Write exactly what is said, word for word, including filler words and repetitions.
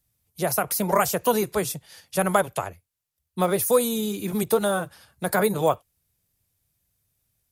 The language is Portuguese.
Já sabe que se emborracha todo e depois já não vai votar. Uma vez foi e vomitou na, na cabine de voto.